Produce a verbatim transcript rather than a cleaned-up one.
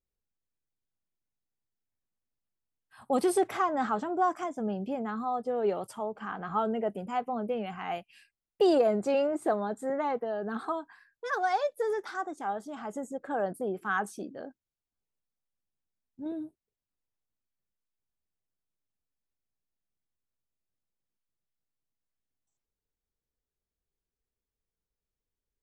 我就是看了，好像不知道看什么影片，然后就有抽卡，然后那个鼎泰丰的店员还闭眼睛什么之类的，然后那我哎，这是他的小游戏，还是是客人自己发起的？嗯，